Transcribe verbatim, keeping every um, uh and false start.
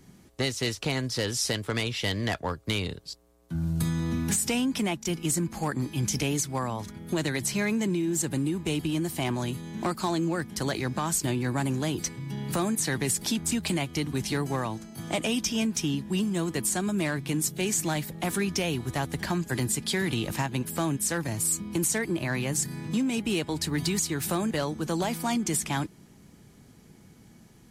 This is Kansas Information Network News. Staying connected is important in today's world. Whether it's hearing the news of a new baby in the family or calling work to let your boss know you're running late, phone service keeps you connected with your world. At A T and T, we know that some Americans face life every day without the comfort and security of having phone service. In certain areas, you may be able to reduce your phone bill with a Lifeline discount